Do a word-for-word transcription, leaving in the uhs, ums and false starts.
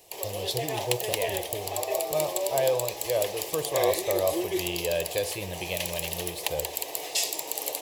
Um, so I think we both got yeah. pretty cool. Well, I only, yeah, the first one I'll start off would be uh, Jesse in the beginning when he moves to